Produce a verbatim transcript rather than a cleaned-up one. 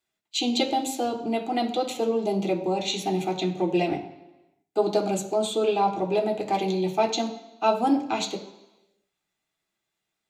și începem să ne punem tot felul de întrebări și să ne facem probleme. Căutăm răspunsuri la probleme pe care ni le facem având aștept